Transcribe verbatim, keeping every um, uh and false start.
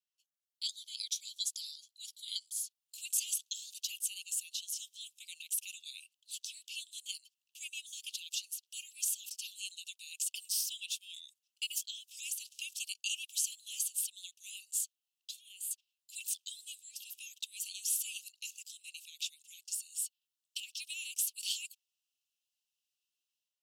Elevate your travel style with Quince. Quince has all the jet-setting essentials you'll want for your next getaway, like European linen, premium luggage options, buttery soft Italian leather bags, and so much more. And is all priced at fifty to eighty percent less than similar brands. Plus, Quince only works with factories that use safe and ethical manufacturing practices. Pack your bags with high